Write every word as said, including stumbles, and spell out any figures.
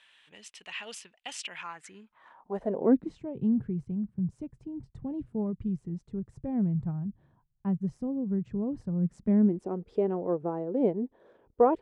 to the House of Esterházy, with an orchestra increasing from sixteen to twenty-four pieces to experiment on, as the solo virtuoso experiments on piano or violin, brought